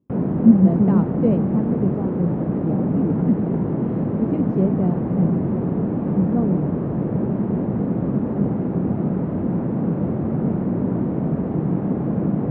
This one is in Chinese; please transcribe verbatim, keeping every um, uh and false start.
得到，对，他这个叫做什么疗愈？我就觉得很很够了。